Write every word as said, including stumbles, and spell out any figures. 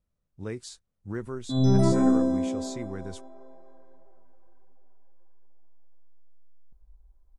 lakes, rivers, et cetera. We shall see where this